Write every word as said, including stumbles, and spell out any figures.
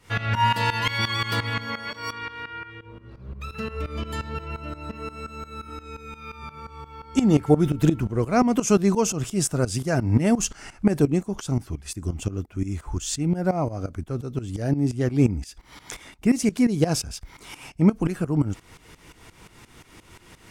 Είναι η εκπομπή του τρίτου προγράμματος, οδηγός ορχήστρας για νέους, με τον Νίκο Ξανθούλη. Στην κονσόλα του ήχου σήμερα ο αγαπητότατος Γιάννης Γιαλίνης. Κυρίες και κύριοι, γεια σας. Είμαι πολύ χαρούμενος